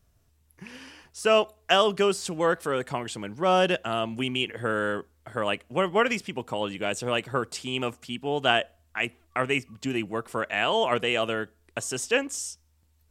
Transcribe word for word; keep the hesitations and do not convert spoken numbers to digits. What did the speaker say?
So Elle goes to work for Congresswoman Rudd. Um, we meet her, her like, what, what are these people called, you guys? They're like her team of people that I, are they, do they work for Elle? Are they other assistants?